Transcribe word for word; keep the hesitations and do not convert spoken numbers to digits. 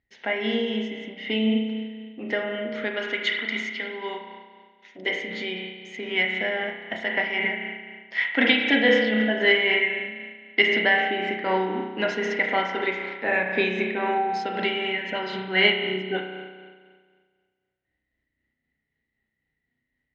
os países, enfim. Então foi bastante por isso que eu decidi seguir essa, essa carreira. Por que que tu decidiu fazer, estudar física, ou não sei se tu quer falar sobre uh, física ou sobre as aulas de inglês?